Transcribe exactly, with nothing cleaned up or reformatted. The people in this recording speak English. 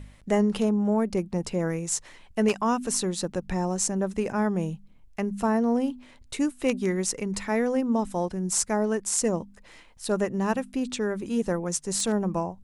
Then came more dignitaries, and the officers of the palace and of the army, and finally two figures entirely muffled in scarlet silk, so that not a feature of either was discernible.